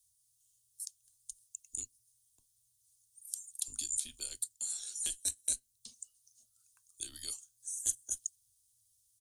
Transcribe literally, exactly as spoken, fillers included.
I'm getting feedback. There we go.